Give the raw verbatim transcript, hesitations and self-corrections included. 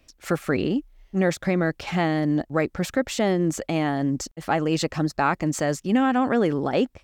for free. Nurse Kramer can write prescriptions, and if Alaysia comes back and says, you know, I don't really like